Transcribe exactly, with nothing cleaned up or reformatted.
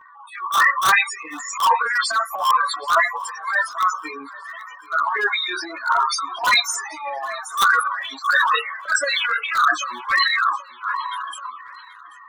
Using uh, some lights and other things. Let's say you're in charge of